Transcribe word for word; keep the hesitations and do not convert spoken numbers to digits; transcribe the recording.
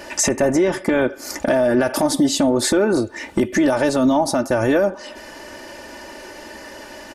c'est-à-dire que euh, la transmission osseuse et puis la résonance intérieure.